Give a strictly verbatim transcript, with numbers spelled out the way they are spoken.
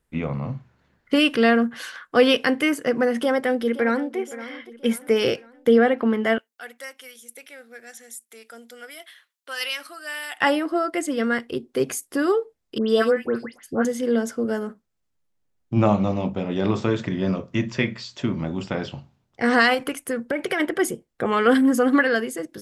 yo, ¿no? Sí, claro. Oye, antes, eh, bueno, es que ya me tengo que ir, pero antes, este, te iba a recomendar, ahorita que dijiste que juegas, este, con tu novia, podrían jugar, hay un juego que se llama It Takes Two y Every Breakfast, no sé si lo has jugado. No, no, no, pero ya lo estoy escribiendo. It Takes Two, me gusta eso. Ajá, It Takes Two, prácticamente pues sí, como lo, su nombre lo dice,